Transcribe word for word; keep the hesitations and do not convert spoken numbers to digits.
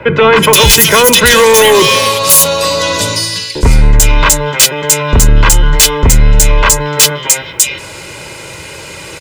Time for off the country road.